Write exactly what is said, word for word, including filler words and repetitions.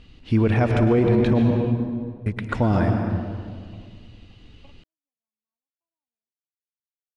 He would have to wait until it could climb.